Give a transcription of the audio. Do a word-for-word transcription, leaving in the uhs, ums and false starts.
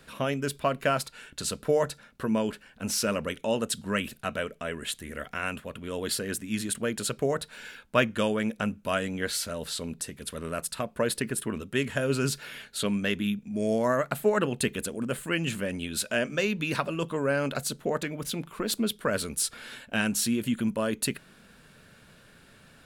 behind this podcast to support, promote and celebrate all that's great about Irish theatre. And what we always say is the easiest way to support, by going and buying yourself some tickets, whether that's top price tickets to one of the big houses, some maybe more affordable tickets at one of the fringe venues. Uh, maybe have a look around at supporting with some Christmas presents and see if you can buy tickets.